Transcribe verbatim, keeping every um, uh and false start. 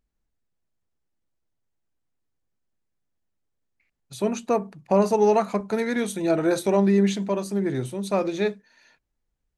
Sonuçta parasal olarak hakkını veriyorsun. Yani restoranda yemişin parasını veriyorsun. Sadece